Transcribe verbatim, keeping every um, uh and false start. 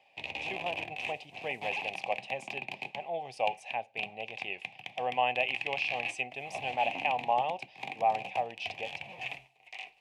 two hundred twenty-three residents got tested and all results have been negative. A reminder, if you're showing symptoms, no matter how mild, you are encouraged to get tested.